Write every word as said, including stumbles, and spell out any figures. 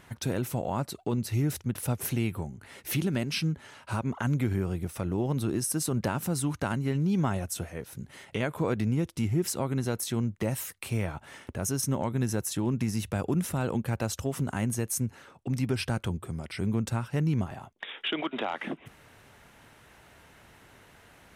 aktuell vor Ort und hilft mit Verpflegung. Viele Menschen haben Angehörige verloren, so ist es, und da versucht Daniel Niemeyer zu helfen. Er koordiniert die Hilfsorganisation Death Care. Das ist eine Organisation, die sich bei Unfall- und Katastropheneinsätzen um die Bestattung kümmert. Schönen guten Tag, Herr Niemeyer. Schönen guten Tag.